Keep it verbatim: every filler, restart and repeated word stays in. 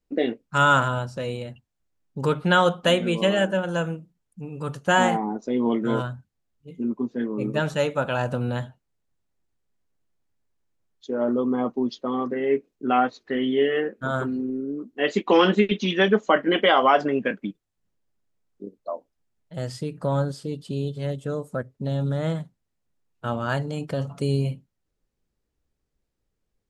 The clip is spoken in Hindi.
दें। हाँ हाँ सही है। घुटना उतना ही अरे पीछे वाह। जाता है, मतलब घुटता है। हाँ सही बोल रहे हो। हाँ, बिल्कुल सही बोल रहे हो। एकदम सही पकड़ा है तुमने। चलो मैं पूछता हूँ अब एक लास्ट है ये। हाँ। अपन ऐसी कौन सी चीज है जो फटने पे आवाज नहीं करती? ये बताओ। ऐसी कौन सी चीज है जो फटने में आवाज नहीं करती?